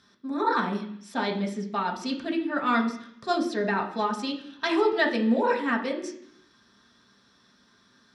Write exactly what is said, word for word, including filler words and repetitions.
My, sighed Missus Bobbsey, putting her arms closer about Flossie. I hope nothing more happens.